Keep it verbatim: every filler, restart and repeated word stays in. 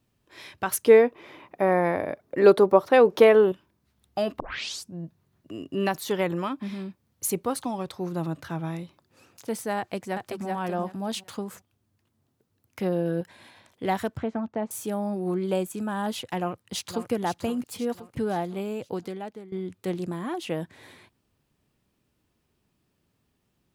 Parce que euh, l'autoportrait auquel on pense naturellement, mm-hmm. c'est pas ce qu'on retrouve dans votre travail. C'est ça, exactement. exactement. Alors, moi, je trouve que la représentation ou les images, alors, je trouve non, que la peinture trouve, peut aller au-delà de, de l'image.